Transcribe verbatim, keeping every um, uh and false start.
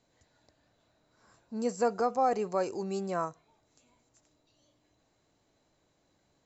не заговаривай у меня